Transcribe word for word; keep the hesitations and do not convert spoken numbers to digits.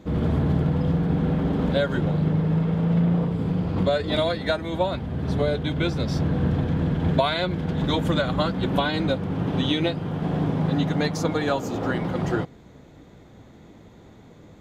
Everyone. But you know what? You got to move on. That's the way I do business. Buy them, you go for that hunt, you find the, the unit, and you can make somebody else's dream come true.